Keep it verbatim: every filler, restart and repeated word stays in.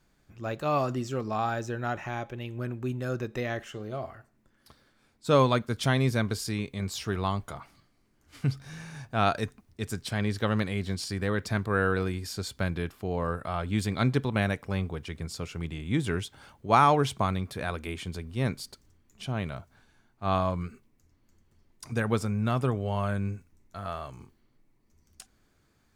like, oh, these are lies, they're not happening, when we know that they actually are. So, like the Chinese embassy in Sri Lanka, uh, it it's a Chinese government agency. They were temporarily suspended for uh, using undiplomatic language against social media users while responding to allegations against China. Um, there was another one. Um,